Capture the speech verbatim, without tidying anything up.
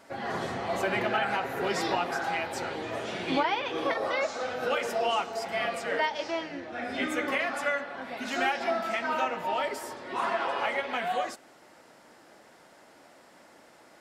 So I think I might have voice box cancer. What cancer? Voice box cancer. That even... It's a cancer. Okay. Could you imagine Ken without a voice? I get my voice